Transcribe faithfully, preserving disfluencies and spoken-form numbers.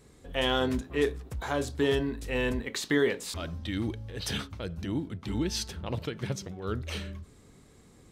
and it has been an experience. A do, a do, a doist? I don't think that's a word.